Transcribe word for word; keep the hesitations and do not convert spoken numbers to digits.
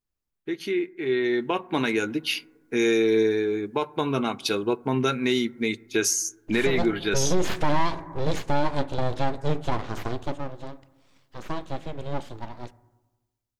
Peki e, Batman'a geldik. E, Batman'da ne yapacağız? Batman'da ne yiyip ne içeceğiz? Nereyi Şimdi göreceğiz? listeye, listeye ekleyeceğim ilk yer Hasankeyf olacak. Hasankeyf'i biliyorsunuz.